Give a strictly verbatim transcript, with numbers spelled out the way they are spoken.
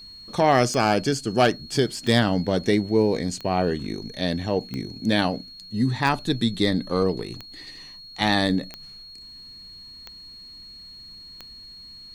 car aside, just to write tips down, but they will inspire you and help you. Now, you have to begin early. And